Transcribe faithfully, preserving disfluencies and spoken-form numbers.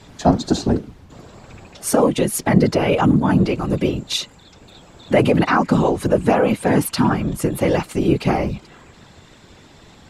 chance to sleep. Soldiers spend a day unwinding on the beach. They're given alcohol for the very first time since they left the U K.